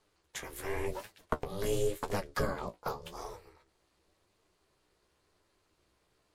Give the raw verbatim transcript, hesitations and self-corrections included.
Traverne, leave the girl alone.